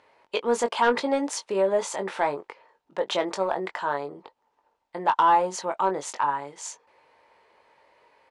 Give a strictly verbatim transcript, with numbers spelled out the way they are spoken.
It was a countenance fearless and frank, but gentle and kind, and the eyes were honest eyes.